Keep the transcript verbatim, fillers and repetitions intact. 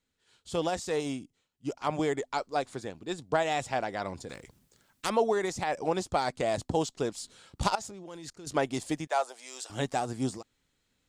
So let's say you, I'm wearing, I, like, for example, this bright-ass hat I got on today. I'm going to wear this hat on this podcast, post clips. Possibly one of these clips might get fifty thousand views, one hundred thousand views.